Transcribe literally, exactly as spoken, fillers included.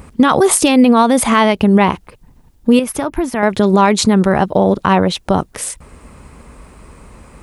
Notwithstanding all this havoc and wreck, we have still preserved a large number of old Irish books.